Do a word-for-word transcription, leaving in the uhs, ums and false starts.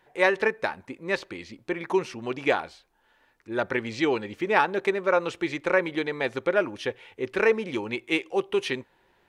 e altrettanti ne ha spesi per il consumo di gas. La previsione di fine anno è che ne verranno spesi tre milioni e mezzo per la luce e tre milioni e ottocento